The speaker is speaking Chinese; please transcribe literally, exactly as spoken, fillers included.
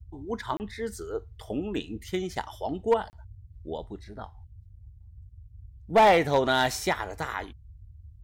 无常之子统领天下皇冠呢？我不知道。外头呢下着大雨，